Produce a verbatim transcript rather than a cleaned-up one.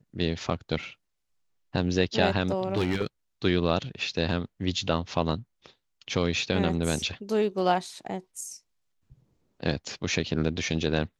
bir faktör. Hem zeka Evet, hem doğru. duyu duyular işte hem vicdan falan. Çoğu işte önemli Evet. bence. Duygular. Evet. Evet, bu şekilde düşüncelerim.